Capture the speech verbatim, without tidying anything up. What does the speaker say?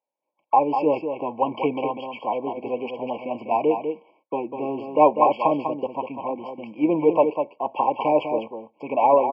Obviously, like, the one K minimum subscribers because I just told my fans about it. But those, that watch time is like the fucking hardest thing. Even with like a podcast where it's like an hour